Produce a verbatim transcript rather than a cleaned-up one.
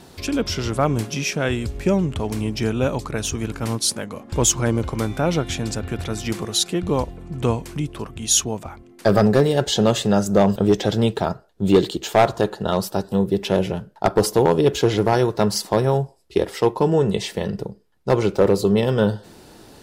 W Kościele przeżywamy dzisiaj piątą niedzielę okresu wielkanocnego. Posłuchajmy komentarza księdza Piotra Zdziborskiego do liturgii słowa. Ewangelia przenosi nas do wieczernika, Wielki Czwartek na ostatnią wieczerzę. Apostołowie przeżywają tam swoją pierwszą komunię świętą. Dobrze to rozumiemy,